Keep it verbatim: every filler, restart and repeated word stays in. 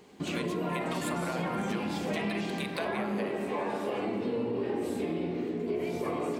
ਵਿੱਚ ਹਿੰਦੂ ਸਮਰਾਜ ਵਜੋਂ ਚਿਤਰਿਤ ਕੀਤਾ ਗਿਆ ਹੈ।